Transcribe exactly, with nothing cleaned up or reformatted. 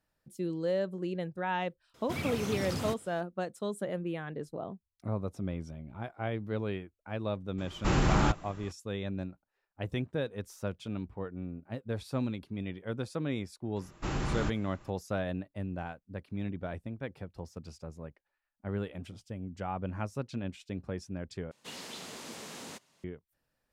to live, lead, and thrive, hopefully here in Tulsa, but Tulsa and beyond as well. Oh, that's amazing. I, I really, I love the mission of that, obviously. And then I think that it's such an important, I, there's so many community, or there's so many schools serving North Tulsa and in that, that community. But I think that KIPP Tulsa just does like a really interesting job and has such an interesting place in there too.